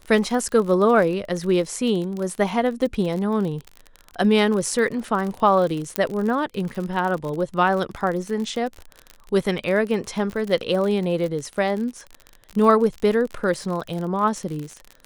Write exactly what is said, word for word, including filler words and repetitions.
Francesco Valori, as we have seen, was the head of the Piagnoni, a man with certain fine qualities that were not incompatible with violent partisanship, with an arrogant temper that alienated his friends, nor with bitter personal animosities,